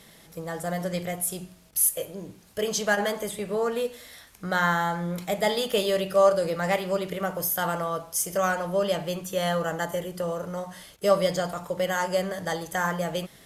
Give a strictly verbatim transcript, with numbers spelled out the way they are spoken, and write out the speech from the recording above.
L'innalzamento dei prezzi principalmente sui voli, ma è da lì che io ricordo che magari i voli prima costavano, si trovavano voli a venti euro andata e ritorno. Io ho viaggiato a Copenaghen dall'Italia,